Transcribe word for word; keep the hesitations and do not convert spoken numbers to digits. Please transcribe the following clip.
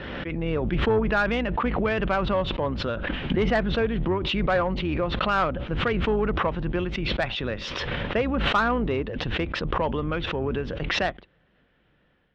Neil. Before we dive in, a quick word about our sponsor. This episode is brought to you by Ontegos Cloud, the freight forwarder profitability specialists. They were founded to fix a problem most forwarders accept.